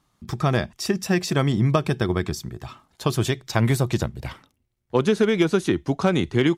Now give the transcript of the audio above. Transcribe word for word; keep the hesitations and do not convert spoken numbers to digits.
북한의 칠 차 핵실험이 임박했다고 밝혔습니다. 첫 소식 장규석 기자입니다. 어제 새벽 여섯 시 북한이 대륙